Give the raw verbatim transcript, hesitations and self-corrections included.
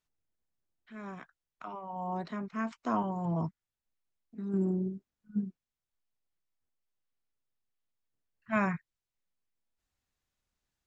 ค่ะอ๋อทำภาพต่ออืมอืมค่ะ